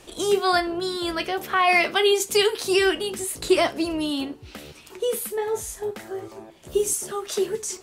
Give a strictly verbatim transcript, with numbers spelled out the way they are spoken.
evil and mean like a pirate, but he's too cute. He just can't be mean. He smells so good. He's so cute.